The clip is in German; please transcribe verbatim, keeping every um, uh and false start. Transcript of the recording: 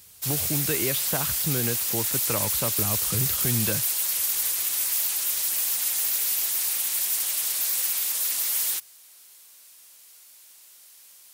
wo Kunden erst sechs Monate vor Vertragsablauf kündigen können.